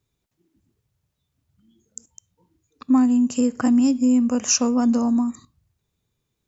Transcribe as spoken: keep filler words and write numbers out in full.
маленькие комедии большого дома